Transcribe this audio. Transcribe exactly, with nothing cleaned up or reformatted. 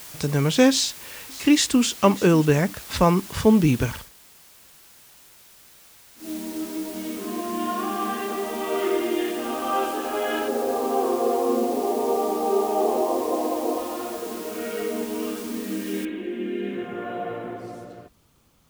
De nummer zes, Christus am Ölberg van Von Bieber.